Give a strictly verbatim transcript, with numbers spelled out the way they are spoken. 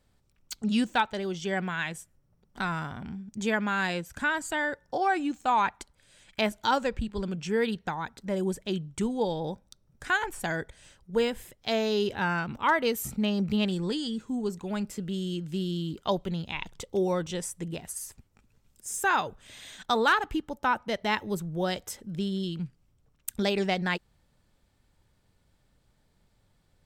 you thought that it was Jeremiah's um, Jeremiah's concert, or you thought, as other people, the majority thought, that it was a dual concert with a um, artist named Danny Lee, who was going to be the opening act or just the guest. So a lot of people thought that that was what the later that night